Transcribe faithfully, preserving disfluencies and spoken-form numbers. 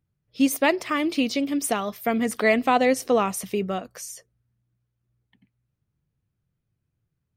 He spent time teaching himself from his grandfather's philosophy books.